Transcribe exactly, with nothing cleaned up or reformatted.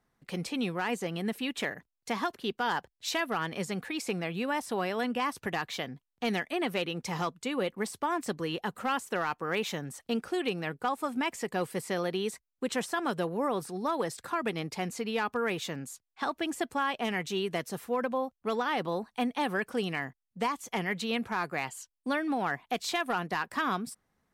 continue rising in the future. To help keep up, Chevron is increasing their U S oil and gas production, and they're innovating to help do it responsibly across their operations, including their Gulf of Mexico facilities, which are some of the world's lowest carbon intensity operations, helping supply energy that's affordable, reliable, and ever cleaner. That's energy in progress. Learn more at chevron dot com.